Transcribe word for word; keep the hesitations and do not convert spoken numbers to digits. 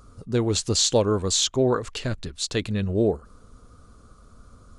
There was the slaughter of a score of captives taken in war.